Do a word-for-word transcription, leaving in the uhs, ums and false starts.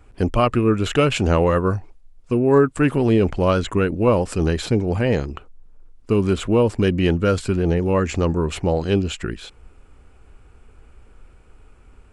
In popular discussion, however, the word frequently implies great wealth in a single hand, though this wealth may be invested in a large number of small industries.